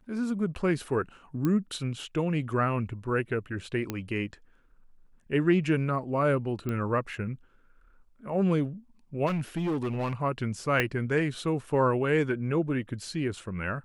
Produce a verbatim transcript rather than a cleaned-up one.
This is a good place for it. Roots and stony ground to break up your stately gait. A region not liable to interruption. Only one field and one hut in sight, and they so far away that nobody could see us from there.